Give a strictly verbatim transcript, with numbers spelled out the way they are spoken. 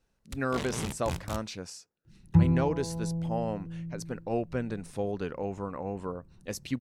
nervous and self-conscious. I notice this poem has been opened and folded over and over as people